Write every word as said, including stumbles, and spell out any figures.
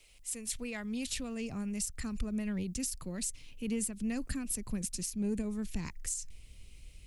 Since we are mutually on this complementary discourse, it is of no consequence to smooth over facts.